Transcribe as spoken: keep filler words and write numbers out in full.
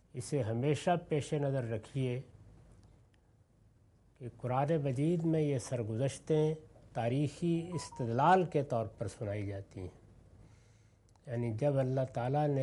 इसे हमेशा पेश नज़र रखिए कि कुरान मजीद में ये सरगुज़श्तें तारीख़ी इस्तदलाल के तौर पर सुनाई जाती हैं। यानी जब अल्लाह ताला ने